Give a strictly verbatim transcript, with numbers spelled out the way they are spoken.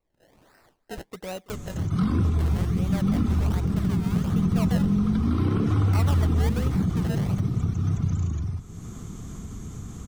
Das bedeutet, dass es einen aber natürlich